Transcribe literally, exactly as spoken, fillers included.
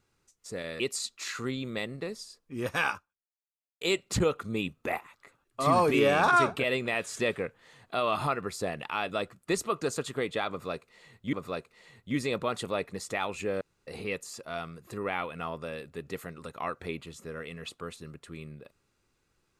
said, "It's tremendous." Yeah. It took me back to oh, being, yeah? to getting that sticker. Oh, one hundred percent. I like this book does such a great job of like you of like using a bunch of like nostalgia hits um throughout and all the the different like art pages that are interspersed in between